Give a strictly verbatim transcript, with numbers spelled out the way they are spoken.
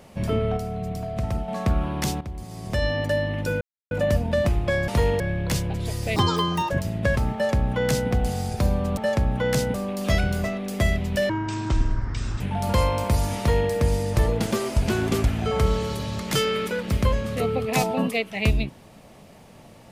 So paghapon guys, tahimik.